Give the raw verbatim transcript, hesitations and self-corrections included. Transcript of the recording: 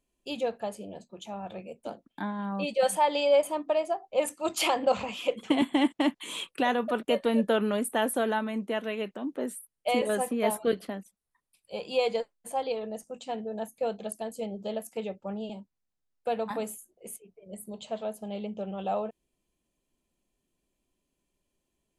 y yo casi no escuchaba reggaetón. Ah, Y yo ok. salí de esa empresa escuchando reggaetón. Claro, porque tu entorno está solamente a reggaetón, pues sí o sí Exactamente. escuchas. Eh, Y ellos salieron escuchando unas que otras canciones de las que yo ponía. Pero Ah, pues sí, tienes mucha razón, el entorno laboral.